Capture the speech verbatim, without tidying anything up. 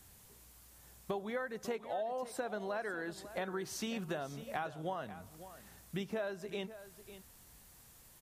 But we are to take all seven letters and receive them as one. Because in